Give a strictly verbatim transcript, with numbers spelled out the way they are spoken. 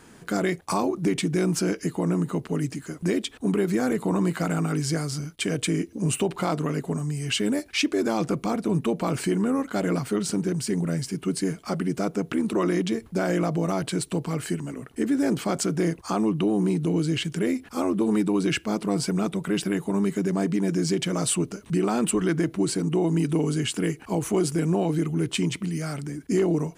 care au decidență economico-politică. Deci, un breviar economic care analizează ceea ce e un stop cadru al economiei eșene și, pe de altă parte, un top al firmelor, care, la fel, suntem singura instituție abilitată printr-o lege de a elabora acest top al firmelor. Evident, față de anul două mii douăzeci și trei, anul două mii douăzeci și patru a însemnat o creștere economică de mai bine de zece la sută. Bilanțurile depuse în două mii douăzeci și trei au fost de nouă virgulă cinci miliarde de euro